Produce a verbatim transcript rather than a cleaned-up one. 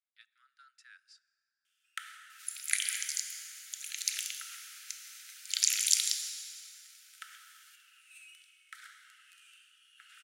Edmond Dantes.